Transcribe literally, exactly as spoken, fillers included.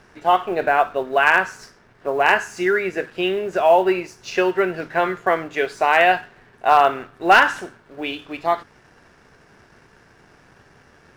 talking about the last, the last series of kings, all these children who come from Josiah. Um, last week we talked